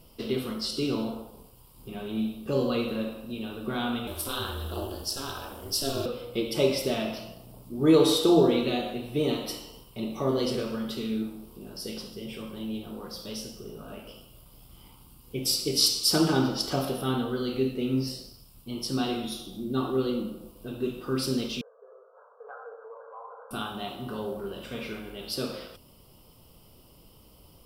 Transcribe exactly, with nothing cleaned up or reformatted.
a different steel. You know, you peel away the, you know, the grime and you'll find the gold inside. And so it takes that real story, that event, and it parlays it over into, you know, a existential thing, you know, where it's basically like, it's, it's, sometimes it's tough to find the really good things in somebody who's not really a good person, that you find that gold or that treasure in them. So